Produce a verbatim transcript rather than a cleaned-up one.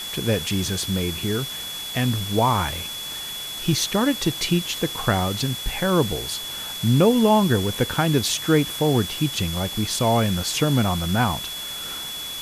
that Jesus made here, and why. He started to teach the crowds in parables, no longer with the kind of straightforward teaching like we saw in the Sermon on the Mount.